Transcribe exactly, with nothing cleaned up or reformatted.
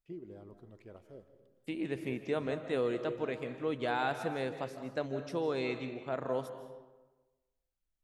a lo que uno quiera hacer. Sí, definitivamente. Ahorita, por ejemplo, ya se me facilita mucho eh, dibujar rostros